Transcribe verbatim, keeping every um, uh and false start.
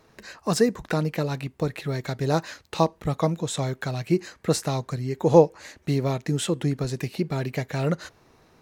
अझै भुक्तानीका लागि पर्खिरहेका बेला थप रकमको सहयोगका लागि प्रस्ताव गरिएको हो। बिहिबार दिउँसो दुई बजेदेखि बाढीका कारण